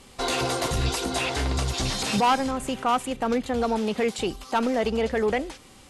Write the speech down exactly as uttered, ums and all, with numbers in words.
வாரணாசி காசி தமிழ்ச் சங்கமம் நிகழ்ச்சி தமிழ் அறிஞர்களுடன்